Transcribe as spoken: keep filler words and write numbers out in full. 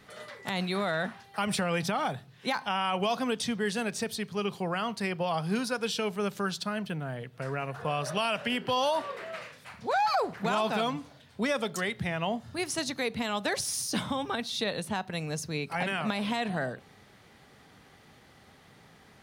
And you're... I'm Charlie Todd. Yeah. Uh, welcome to Two Beers In, a tipsy political roundtable. Uh, who's at the show for the first time tonight? By a round of applause. A lot of people. Woo! Welcome. Welcome. We have a great panel. We have such a great panel. There's so much shit is happening this week. I know. I, my head hurt.